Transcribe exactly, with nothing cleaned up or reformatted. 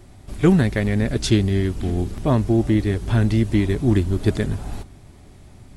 လုံနိုင်ကိုင်းနေတဲ့အခြေအနေကိုပံ့ပိုးပေးတဲ့ဖန်တီးပေးတဲ့ဥပဒေမျိုးဖြစ်တဲ့